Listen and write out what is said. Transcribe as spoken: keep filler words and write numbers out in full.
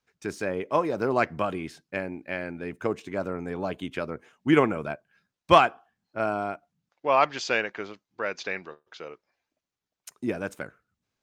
to say, oh yeah, they're like buddies and, and they've coached together and they like each other. We don't know that, but uh, well, I'm just saying it because Brad Stainbrook said it. Yeah, that's fair.